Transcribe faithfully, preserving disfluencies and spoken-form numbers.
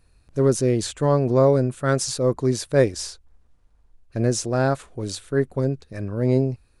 There was a strong glow in Francis Oakley's face, and his laugh was frequent and ringing